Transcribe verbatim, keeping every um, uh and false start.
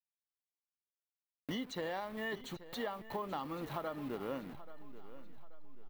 이 재앙에 죽지 않고 남은 사람들은